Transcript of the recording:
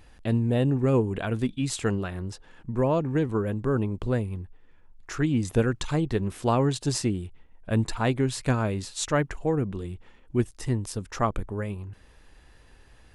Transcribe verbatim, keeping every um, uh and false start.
And men rode out of the eastern lands, broad river and burning plain, trees that are Titan flowers to see, and tiger skies striped horribly with tints of tropic rain.